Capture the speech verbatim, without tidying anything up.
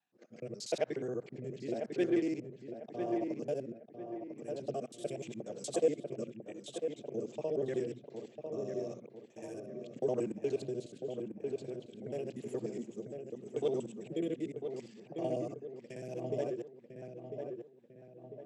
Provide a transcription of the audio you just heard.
secular community activity, uh, then uh, has not changed the state of state or tolerated uh, and foreign business, foreign business, humanity for the community, uh, and